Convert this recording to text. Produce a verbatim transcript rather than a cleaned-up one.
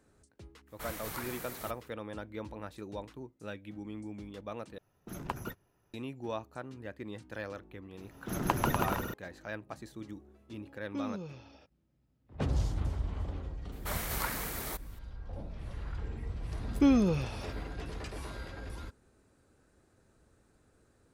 Lo kan tahu sendiri kan sekarang fenomena game penghasil uang tuh lagi booming-boomingnya banget ya. Ini gua akan liatin ya trailer gamenya nih, keren banget guys. Kalian pasti setuju, ini keren banget.